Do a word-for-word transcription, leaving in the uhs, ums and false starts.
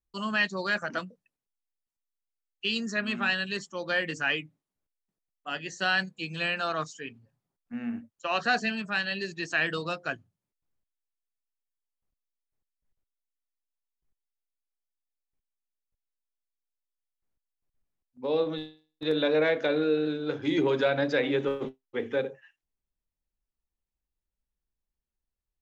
दोनों मैच हो गए खत्म, तीन सेमीफाइनलिस्ट हो गए डिसाइड, पाकिस्तान, इंग्लैंड और ऑस्ट्रेलिया। चौथा सेमीफाइनलिस्ट डिसाइड होगा कल। बहुत मुझे लग रहा है कल ही हो जाना चाहिए तो बेहतर।